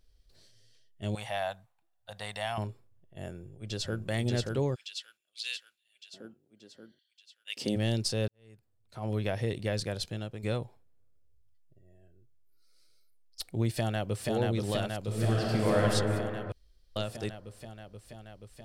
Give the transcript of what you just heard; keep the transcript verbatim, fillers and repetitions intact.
and we had a day down, and we just heard banging just at heard, the door. We just heard, that was it. We just heard, we just heard, we just heard. They came in and said, hey, convoy got hit. You guys got to spin up and go. And we found out before found out we left. Found out before the Q R F. So found out left. They found out, found out, found out, found out.